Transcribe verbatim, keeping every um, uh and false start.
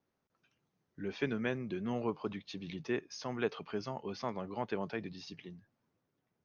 Le phénomène de non-reproductibilité semble être présent au sein d'un grand éventail de disciplines.